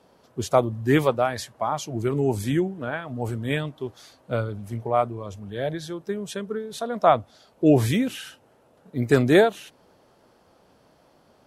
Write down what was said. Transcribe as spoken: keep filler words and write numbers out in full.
o Estado deva dar esse passo. O governo ouviu, né, um movimento uh, vinculado às mulheres, e eu tenho sempre salientado. Ouvir, entender,